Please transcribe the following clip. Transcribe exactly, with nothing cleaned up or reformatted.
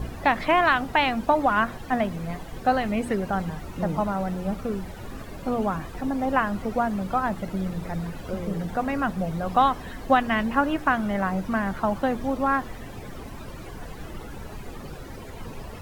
กะแค่ล้างแปรงปะวะอะไรอย่างเงี้ยก็เลยไม่ซื้อตอนนั้นแต่พอมาวันนี้ก็คือเออว่ะถ้ามันได้ล้างทุกวันมันก็อาจจะดีเหมือนกันนะมันก็ไม่หมักหมมแล้วก็วันนั้นเท่าที่ฟังในไลฟ์มาเขาเคยพูดว่า